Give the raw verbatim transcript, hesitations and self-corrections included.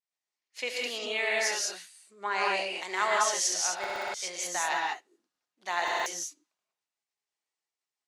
fifteen years of my analysis of it is that that is